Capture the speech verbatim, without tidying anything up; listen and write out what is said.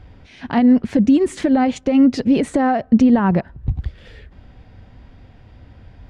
ein Verdienst vielleicht denkt, wie ist da die Lage?